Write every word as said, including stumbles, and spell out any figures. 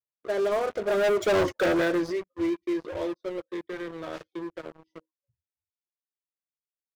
The north branch of Canarsie Creek is also located in Larkin Township.